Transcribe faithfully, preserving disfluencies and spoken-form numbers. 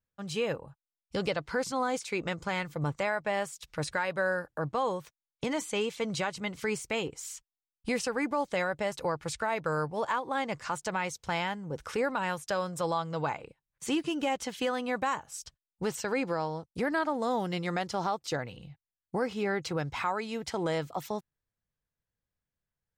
you. You'll get a personalized treatment plan from a therapist, prescriber, or both in a safe and judgment-free space. Your Cerebral therapist or prescriber will outline a customized plan with clear milestones along the way, so you can get to feeling your best. With Cerebral, you're not alone in your mental health journey. We're here to empower you to live a full